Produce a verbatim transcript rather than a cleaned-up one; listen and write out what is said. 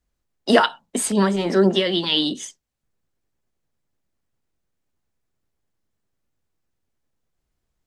いや、すいません、存じ上げないです。